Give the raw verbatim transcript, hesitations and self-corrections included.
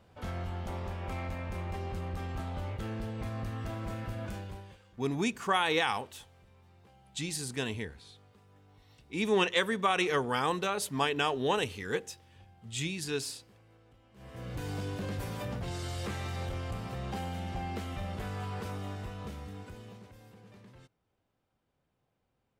When we cry out, Jesus is going to hear us. Even when everybody around us might not want to hear it, Jesus